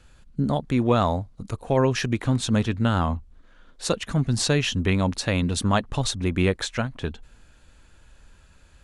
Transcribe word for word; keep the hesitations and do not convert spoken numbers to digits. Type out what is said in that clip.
not be well that the quarrel should be consummated now, such compensation being obtained as might possibly be extracted.